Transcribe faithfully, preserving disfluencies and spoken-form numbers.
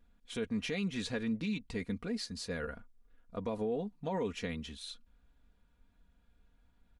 Certain changes had indeed taken place in Sarah, above all, moral changes.